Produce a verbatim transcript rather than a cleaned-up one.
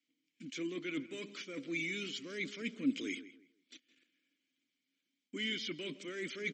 and to look at a book that we use very frequently. We use the book very frequently.